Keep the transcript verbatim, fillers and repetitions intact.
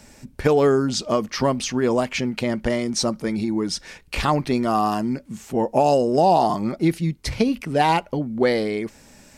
pillars of Trump's reelection campaign, something he was counting on for all along. If you take that away,